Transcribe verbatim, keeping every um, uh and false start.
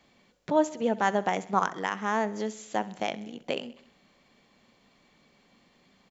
supposed to be her mother but it's not lah ha, it's just some family thing.